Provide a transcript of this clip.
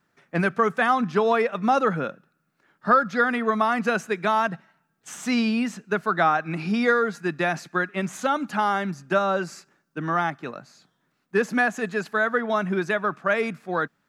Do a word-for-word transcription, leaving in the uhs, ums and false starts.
and the profound joy of motherhood. Her journey reminds us that God sees the forgotten, hears the desperate, and sometimes does the miraculous. This message is for everyone who has ever prayed for